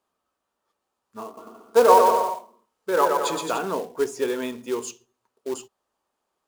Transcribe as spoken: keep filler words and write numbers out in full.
No? Però, però ci stanno questi elementi os- oscuri